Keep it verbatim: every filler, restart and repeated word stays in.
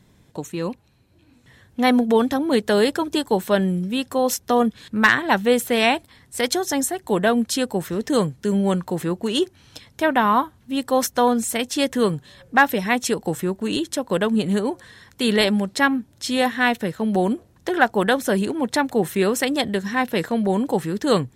cổ phiếu. Ngày bốn tháng mười tới, công ty cổ phần Vicostone, mã là vê xê ét, sẽ chốt danh sách cổ đông chia cổ phiếu thưởng từ nguồn cổ phiếu quỹ. Theo đó, Vicostone sẽ chia thưởng ba phẩy hai triệu cổ phiếu quỹ cho cổ đông hiện hữu, tỷ lệ một trăm chia hai phẩy không bốn, tức là cổ đông sở hữu một trăm cổ phiếu sẽ nhận được hai phẩy không bốn cổ phiếu thưởng.